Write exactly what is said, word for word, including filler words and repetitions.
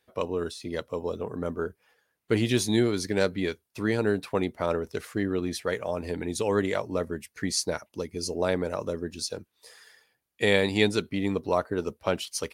Bubba or C-Gap Bubba, I don't remember. But he just knew it was going to be a three hundred twenty pounder with a free release right on him. And he's already out leveraged pre-snap. Like his alignment out leverages him. And he ends up beating the blocker to the punch. It's like